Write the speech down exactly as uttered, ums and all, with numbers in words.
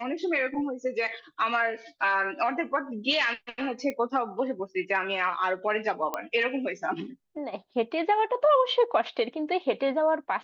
অনেক সময় এরকম হয়েছে যে আমার আহ অর্ধেক পথ গিয়ে আমি হচ্ছে কোথাও বসে পড়ছি যে আমি আরো পরে যাবো, আবার এরকম হয়েছে। না, হেঁটে যাওয়াটা তো অবশ্যই কষ্টের, কিন্তু হেঁটে যাওয়ার পাশে